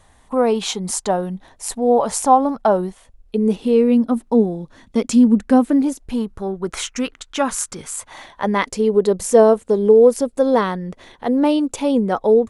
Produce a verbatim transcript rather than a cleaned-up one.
Operation Stone swore a solemn oath in the hearing of all that he would govern his people with strict justice, and that he would observe the laws of the land and maintain the old